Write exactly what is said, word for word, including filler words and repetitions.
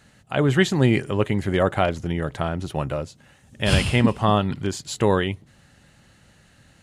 I was recently looking through the archives of the New York Times, as one does, and I came upon this story.